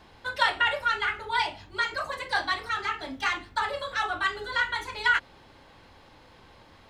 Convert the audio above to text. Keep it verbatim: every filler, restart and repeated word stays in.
มึงเกิดมาด้วยความรักด้วยมันก็ควรจะเกิดมาด้วยความรักเหมือนกันตอนที่มึงเอากับมันมึงก็รักมันใช่ไหมล่ะ